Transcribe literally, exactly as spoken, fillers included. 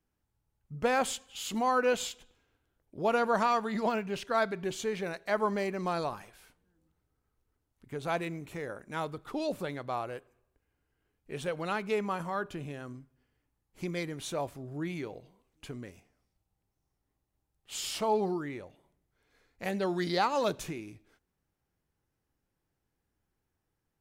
best, smartest, whatever, however you want to describe a decision I ever made in my life. Because I didn't care. Now, the cool thing about it is that when I gave my heart to him, he made himself real to me. So real. And the reality